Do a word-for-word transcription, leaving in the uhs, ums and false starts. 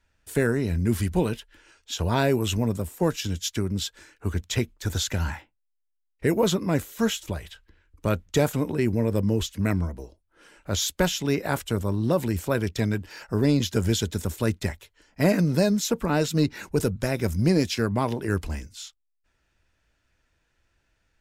Fairy and Newfie Bullet, so I was one of the fortunate students who could take to the sky. It wasn't my first flight, but definitely one of the most memorable, especially after the lovely flight attendant arranged a visit to the flight deck and then surprised me with a bag of miniature model airplanes.